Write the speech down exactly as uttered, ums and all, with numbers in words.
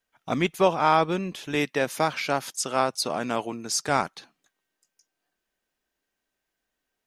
Am Mittwochabend lädt der Fachschaftsrat zu einer Runde Skat.